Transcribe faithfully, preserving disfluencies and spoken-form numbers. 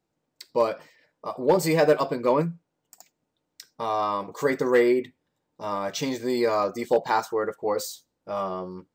But uh, once he had that up and going, um, create the raid, uh, change the uh, default password, of course. Um,